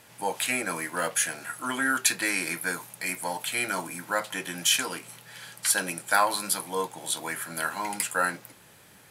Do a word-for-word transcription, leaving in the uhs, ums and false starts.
Volcano eruption. Earlier today, a, vo a volcano erupted in Chile, sending thousands of locals away from their homes, grind